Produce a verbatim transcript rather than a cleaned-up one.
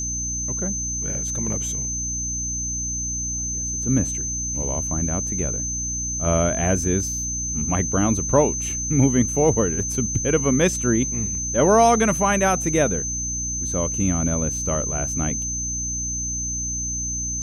Okay. Yeah, it's coming up soon. I guess it's a mystery. We'll all find out together. Uh, as is Mike Brown's approach moving forward. It's a bit of a mystery mm. that we're all going to find out together. We saw Keon Ellis start last night.